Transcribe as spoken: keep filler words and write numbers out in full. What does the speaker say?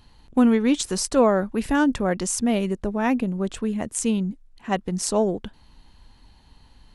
When we reached the store, we found to our dismay that the wagon which we had seen had been sold.